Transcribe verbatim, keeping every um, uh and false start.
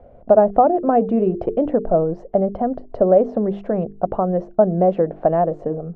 but I thought it my duty to interpose and attempt to lay some restraint upon this unmeasured fanaticism.